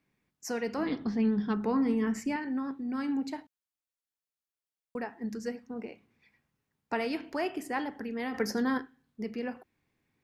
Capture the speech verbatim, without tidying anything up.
Sobre todo en, o sea, en Japón, en Asia, no, no hay mucha oscura. Entonces, como que para ellos puede que sea la primera persona de piel oscura